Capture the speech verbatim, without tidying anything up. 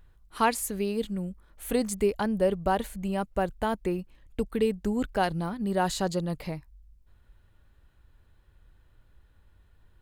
ਹਰ ਸਵੇਰ ਨੂੰ ਫਰਿੱਜ ਦੇ ਅੰਦਰ ਬਰਫ਼ ਦੀਆਂ ਪਰਤਾਂ ਦੇ ਟੁਕੜੇ ਦੂਰ ਕਰਨਾ ਨਿਰਾਸ਼ਾਜਨਕ ਹੈ।